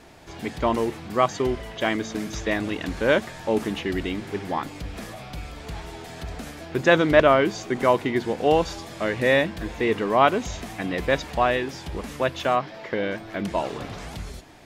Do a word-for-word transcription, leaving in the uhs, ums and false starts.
McDonald, Russell, Jameson, Stanley and Burke all contributing with one. For Devon Meadows, the goal kickers were Orst, O'Hare and Theodoritis, and their best players were Fletcher, Kerr and Boland.